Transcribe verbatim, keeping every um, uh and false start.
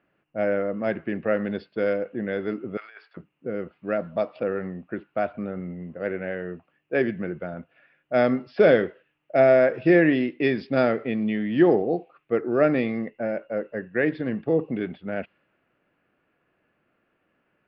uh, might have been Prime Minister, you know, the, the list of, of Rab Butler and Chris Patten and, I don't know, David Miliband. Um, so uh, here he is now in New York, but running a, a, a great and important international